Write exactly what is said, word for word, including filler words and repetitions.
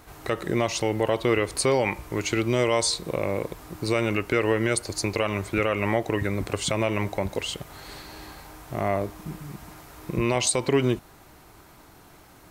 как и наша лаборатория в целом, в очередной раз э, заняли первое место в Центральном федеральном округе на профессиональном конкурсе. Э, наши сотрудники